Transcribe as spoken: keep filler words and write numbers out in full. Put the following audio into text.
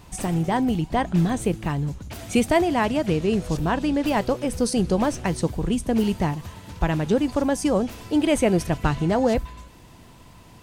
Sanidad Militar más cercano. Si está en el área, debe informar de inmediato estos síntomas al socorrista militar. Para mayor información, ingrese a nuestra página web